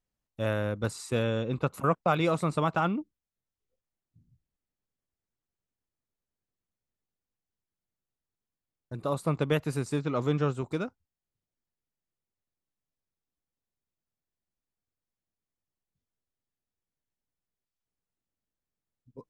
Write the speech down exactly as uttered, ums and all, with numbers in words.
آه بس آه انت اتفرجت عليه اصلا، سمعت عنه؟ انت اصلا تابعت سلسلة الافينجرز وكده؟